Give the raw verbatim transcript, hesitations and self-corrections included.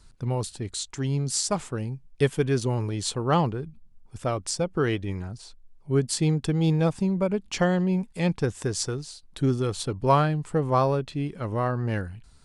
the most extreme suffering, if it is only surrounded, without separating us, would seem to me nothing but a charming antithesis to the sublime frivolity of our marriage.